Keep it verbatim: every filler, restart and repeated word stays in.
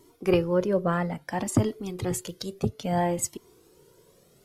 Gregorio va a la cárcel mientras que Kitty queda desfigurada.